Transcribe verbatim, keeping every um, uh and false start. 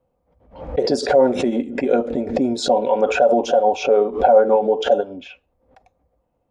It is currently the opening theme song on the Travel Channel show Paranormal Challenge.